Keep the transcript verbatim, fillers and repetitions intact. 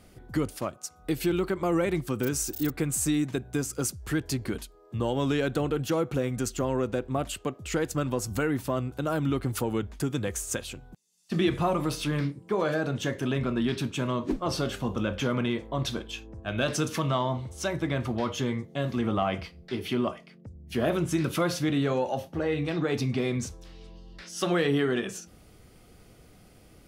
Good fight. If you look at my rating for this, you can see that this is pretty good. Normally I don't enjoy playing this genre that much, but Tradesman was very fun and I'm looking forward to the next session. To be a part of a stream, go ahead and check the link on the YouTube channel or search for The Lab Germany on Twitch. And that's it for now. Thanks again for watching and leave a like if you like. If you haven't seen the first video of playing and rating games, somewhere here it is.